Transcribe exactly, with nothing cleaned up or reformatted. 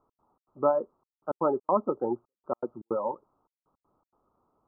But Aquinas also thinks God's will